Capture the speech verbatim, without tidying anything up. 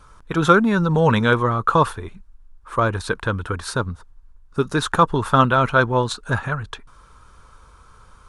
It was only in the morning over our coffee, Friday, September twenty-seventh, that this couple found out I was a heretic.